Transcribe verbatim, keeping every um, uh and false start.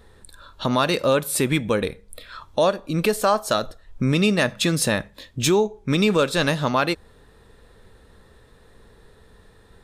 हमारे अर्थ से भी बड़े। और इनके साथ साथ मिनी नेपच्यून्स हैं जो मिनी वर्जन है हमारे